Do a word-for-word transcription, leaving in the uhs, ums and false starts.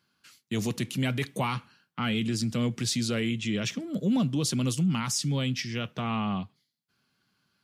eu vou ter que me adequar a eles, então eu preciso aí de, acho que uma, duas semanas no máximo, a gente já tá